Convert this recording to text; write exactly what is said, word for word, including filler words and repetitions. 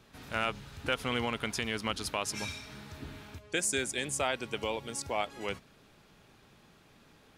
And I definitely want to continue as much as possible. This is Inside the Development Squat with